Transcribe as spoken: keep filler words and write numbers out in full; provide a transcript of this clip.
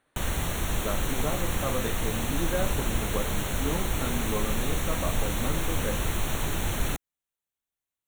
La ciudad estaba defendida por una guarnición anglo-danesa bajo el mando de